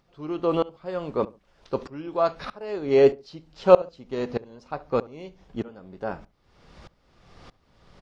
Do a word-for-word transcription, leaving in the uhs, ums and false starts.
두루 도는 화연금, 또 불과 칼에 의해 지켜지게 되는 사건이 일어납니다.